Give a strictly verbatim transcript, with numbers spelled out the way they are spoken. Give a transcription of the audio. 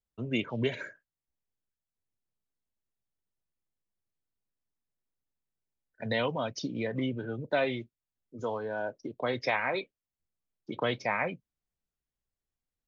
Hướng gì không biết. Nếu mà chị đi về hướng Tây rồi ờ, chị quay trái, chị quay trái